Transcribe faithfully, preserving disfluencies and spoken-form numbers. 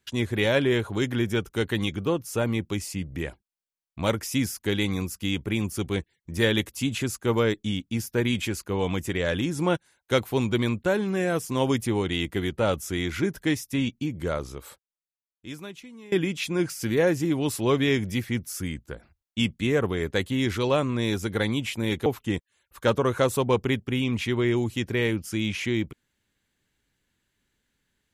В нынешних реалиях выглядят как анекдот сами по себе. Марксистско-ленинские принципы диалектического и исторического материализма как фундаментальные основы теории кавитации жидкостей и газов. И значение личных связей в условиях дефицита. И первые, такие желанные заграничные ковки, в которых особо предприимчивые ухитряются еще и